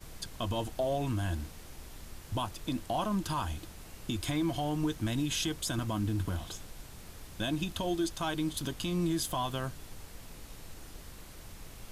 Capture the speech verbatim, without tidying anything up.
above all men. But in autumn tide he came home with many ships and abundant wealth. Then he told his tidings to the king his father,